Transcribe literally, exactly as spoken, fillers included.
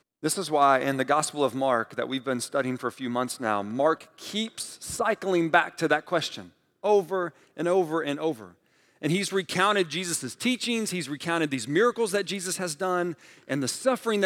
This is why in the Gospel of Mark that we've been studying for a few months now, Mark keeps cycling back to that question over and over and over. And he's recounted Jesus' teachings, he's recounted these miracles that Jesus has done, and the suffering that